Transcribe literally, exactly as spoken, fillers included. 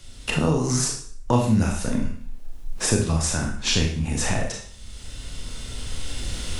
"Because of nothing," said Larsan, shaking his head.